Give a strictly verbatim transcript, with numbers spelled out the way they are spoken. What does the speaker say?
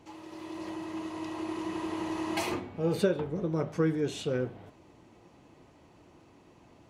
As I said in one of my previous uh,